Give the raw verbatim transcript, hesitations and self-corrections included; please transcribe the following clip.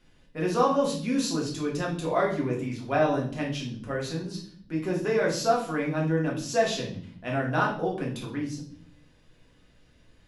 It is almost useless to attempt to argue with these well-intentioned persons because they are suffering under an obsession and are not open to reason.